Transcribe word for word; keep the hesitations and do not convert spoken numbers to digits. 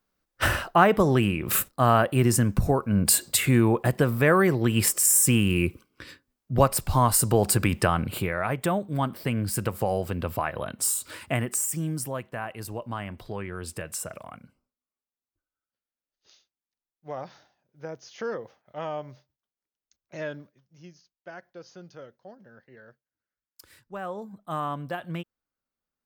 I believe uh, it is important to, at the very least, see what's possible to be done here. I don't want things to devolve into violence, and it seems like that is what my employer is dead set on. Well, that's true. Um, and he's backed us into a corner here. Well, um, that may